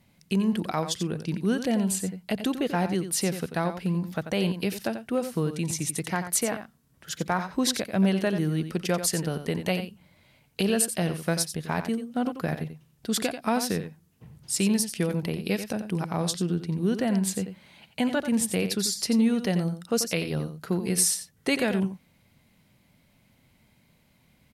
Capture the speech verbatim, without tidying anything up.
inden du afslutter din uddannelse, er du berettiget til at få dagpenge fra dagen efter, du har fået din sidste karakter. Du skal bare huske at melde dig ledig på jobcentret den dag, ellers er du først berettiget, når du gør det. Du skal også, senest fjorten dage efter du har afsluttet din uddannelse, ændre din status til nyuddannet hos A J K S. Det gør du